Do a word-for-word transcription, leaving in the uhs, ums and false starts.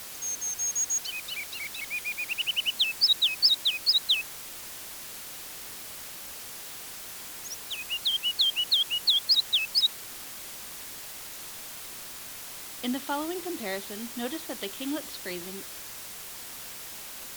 In the following comparison, notice that the kinglet's phrasing